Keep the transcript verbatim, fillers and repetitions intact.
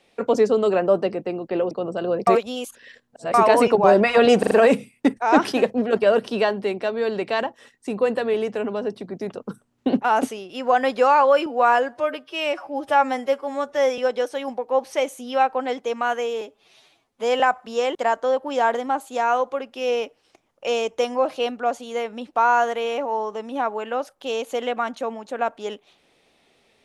cuerpo sí es uno grandote que tengo que lo uso cuando salgo de casa. Oye, o sea, ah, casi como igual. de medio litro, ¿eh? Ah. Un bloqueador gigante. En cambio, el de cara, cincuenta mililitros nomás es chiquitito. Ah, sí. Y bueno, yo hago igual porque justamente, como te digo, yo soy un poco obsesiva con el tema de, de la piel. Trato de cuidar demasiado porque eh, tengo ejemplos así de mis padres o de mis abuelos que se le manchó mucho la piel.